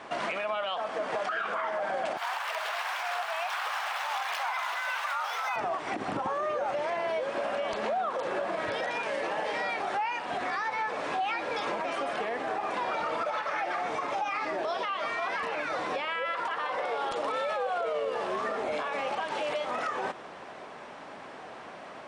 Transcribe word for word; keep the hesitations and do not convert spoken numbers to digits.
Give me the barbell.